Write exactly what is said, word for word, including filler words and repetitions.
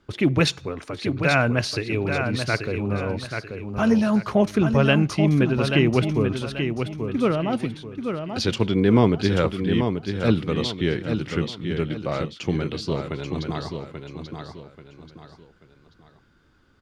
Måske Westworld, for eksempel. Der er en masse eoner, de snakker eoner. Bare lige lave en kortfilm på halvanden time med det, der sker i Westworld. Det går da være meget fint. Altså, jeg tror, det er nemmere med det her, fordi alt, hvad der sker i alle trips, er det bare to mænd, der sidder på hinanden og snakker.